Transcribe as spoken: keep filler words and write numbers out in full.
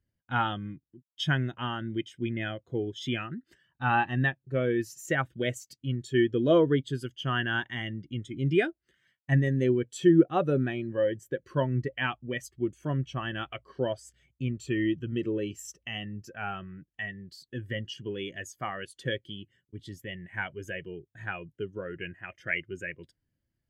um, Chang'an, which we now call Xi'an. Uh, and that goes southwest into the lower reaches of China and into India. And then there were two other main roads that pronged out westward from China across into the Middle East and um, and eventually as far as Turkey, which is then how it was able, how the road and how trade was able to.